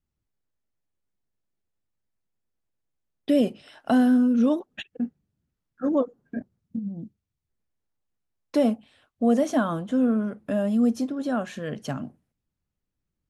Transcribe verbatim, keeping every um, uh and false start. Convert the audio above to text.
对，嗯、如果是如果是嗯。对，我在想，就是呃，因为基督教是讲